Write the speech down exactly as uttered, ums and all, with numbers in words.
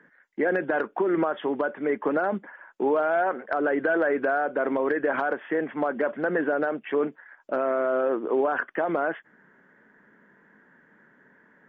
یعنی در کل ما صحبت میکنم و علیده علیده در مورد هر صنف ما گپ نمیزنم چون وقت کم است.